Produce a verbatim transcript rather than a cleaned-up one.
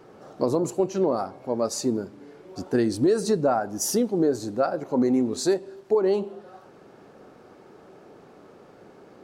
Nós vamos continuar com a vacina de três meses de idade, cinco meses de idade, com a meningo C, porém,